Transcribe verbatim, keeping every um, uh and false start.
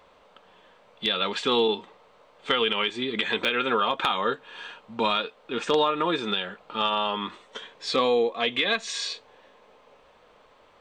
yeah, that was still fairly noisy. Again, better than raw power, but there was still a lot of noise in there. Um, so I guess